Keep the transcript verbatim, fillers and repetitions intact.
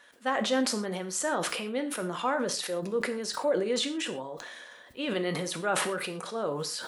That gentleman himself came in from the harvest field looking as courtly as usual, even in his rough working clothes.